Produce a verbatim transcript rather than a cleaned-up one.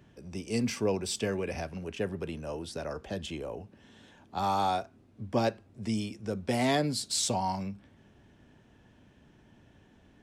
the intro to Stairway to Heaven, which everybody knows, that arpeggio. Uh, but the the band's song